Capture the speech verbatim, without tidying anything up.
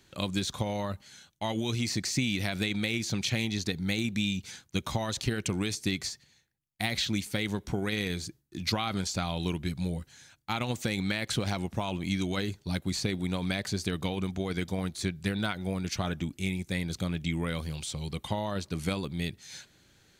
of this car, or will he succeed? Have they made some changes that maybe the car's characteristics actually favor Perez driving style a little bit more? I don't think Max will have a problem either way. Like we say, we know Max is their golden boy. They're going to, they're not going to try to do anything that's going to derail him. So the car's development,